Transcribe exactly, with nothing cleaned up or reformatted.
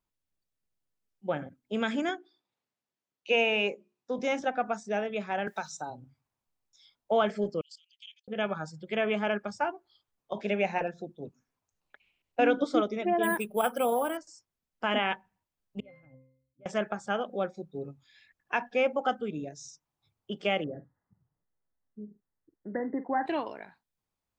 Bueno, imagina que tú tienes la capacidad de viajar al pasado o al futuro. Si tú quieres, tú quieres bajar, si tú quieres viajar al pasado o quieres viajar al futuro. Pero tú solo tienes Quisiera, veinticuatro horas para viajar, ya sea al pasado o al futuro. ¿A qué época tú irías? ¿Y qué harías? veinticuatro horas.